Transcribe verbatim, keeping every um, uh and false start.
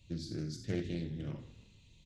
is, is taking, you know,